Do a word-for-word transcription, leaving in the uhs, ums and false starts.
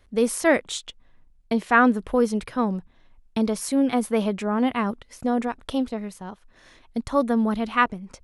They searched and found the poisoned comb, and as soon as they had drawn it out, Snowdrop came to herself and told them what had happened.